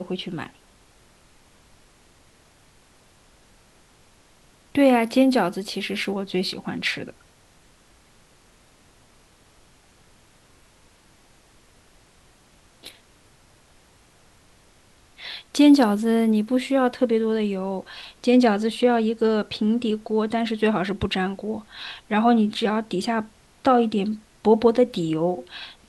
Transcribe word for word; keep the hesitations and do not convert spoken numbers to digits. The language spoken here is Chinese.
会去买。对呀，煎饺子其实是我最喜欢吃的。煎饺子你不需要特别多的油，煎饺子需要一个平底锅，但是最好是不粘锅。然后你只要底下倒一点薄薄的底油，